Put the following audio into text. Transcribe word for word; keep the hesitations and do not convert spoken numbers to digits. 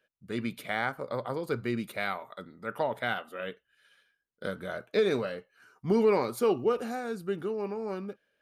baby calf. I was going to say baby cow. They're called calves, right? Oh, God. Anyway, moving on. So what has been going on